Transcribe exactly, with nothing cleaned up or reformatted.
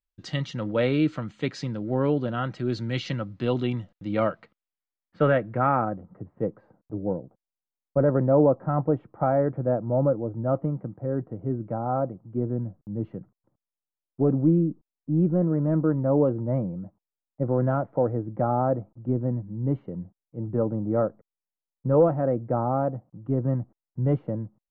attention away from fixing the world and onto his mission of building the ark, so that God could fix the world. Whatever Noah accomplished prior to that moment was nothing compared to his God-given mission. Would we even remember Noah's name if it were not for his God-given mission in building the ark? Noah had a God-given mission